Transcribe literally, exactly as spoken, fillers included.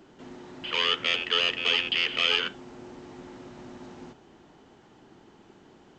four hundred ninety-five.